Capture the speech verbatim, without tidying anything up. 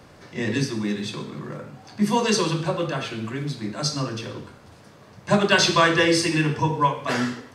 Yeah, it is the weirdest yacht we were at. Before this, I was a pebble dasher in Grimsby. That's not a joke. Pebble dasher by day, singing in a pub rock band.